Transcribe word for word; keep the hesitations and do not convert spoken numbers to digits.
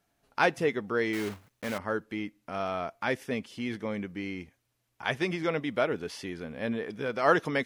I'd take Abreu in a heartbeat. Uh, I think he's going to be. I think he's going to be better this season. And the, the article makes